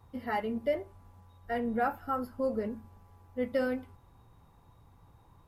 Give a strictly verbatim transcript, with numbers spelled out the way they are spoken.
Harrington and Rough House Hogan returned.